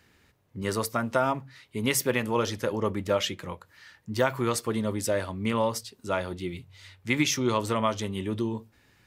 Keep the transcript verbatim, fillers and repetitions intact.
Nezostaň tam, je nesmierne dôležité urobiť ďalší krok. Ďakuj Hospodinovi za jeho milosť, za jeho divy. Vyvyšuj ho v zhromaždení ľudu,